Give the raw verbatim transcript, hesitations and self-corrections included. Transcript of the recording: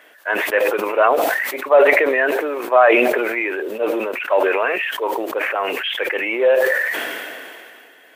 antes da época do verão, e que basicamente vai intervir na zona dos caldeirões, com a colocação de estacaria,